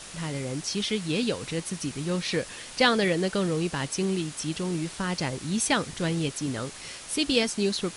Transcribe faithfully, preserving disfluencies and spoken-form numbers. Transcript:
态的人其实也有着自己的优势，这样的人呢更容易把精力集中于发展一项专业技能。C B S News Report